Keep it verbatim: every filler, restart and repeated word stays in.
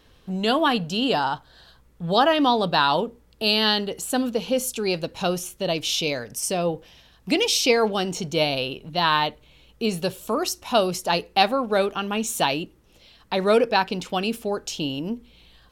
no idea what I'm all about and some of the history of the posts that I've shared. So I'm going to share one today that is the first post I ever wrote on my site. I wrote it back in twenty fourteen.